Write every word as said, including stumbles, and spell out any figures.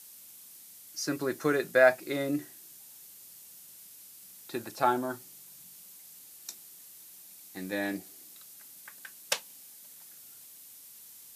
simply put it back in to the timer, and then